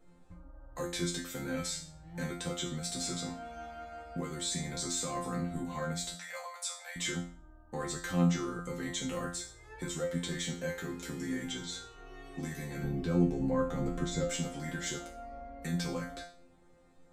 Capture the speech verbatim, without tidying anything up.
artistic finesse, and a touch of mysticism. Whether seen as a sovereign who harnessed the elements of nature, or as a conjurer of ancient arts, his reputation echoed through the ages, leaving an indelible mark on the perception of leadership, intellect,